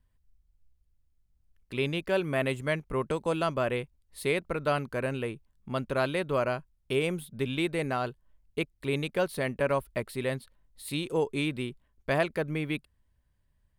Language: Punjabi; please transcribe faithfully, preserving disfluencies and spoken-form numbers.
ਕਲੀਨਿਕਲ ਮੈਨੇਜਮੈਂਟ ਪ੍ਰੋਟੋਕਾਲਾਂ ਬਾਰੇ ਸੇਧ ਪ੍ਰਦਾਨ ਕਰਨ ਲਈ ਮੰਤਰਾਲੇ ਦੁਆਰਾ ਏਮਸ, ਦਿੱਲੀ ਦੇ ਨਾਲ ਇੱਕ ਕਲੀਨਿਕਲ ਸੈਂਟਰ ਆਵ੍ ਐਕਸੀਲੈਂਸ ਸੀ ਓ ਈ ਦੀ ਪਹਿਲਕਦਮੀ ਵੀ